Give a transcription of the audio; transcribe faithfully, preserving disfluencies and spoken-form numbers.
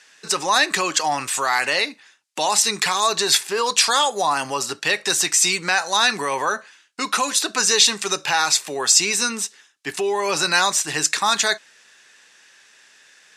Offensive line coach on Friday, Boston College's Phil Trautwein was the pick to succeed Matt Limegrover, who coached the position for the past four seasons before it was announced that his contract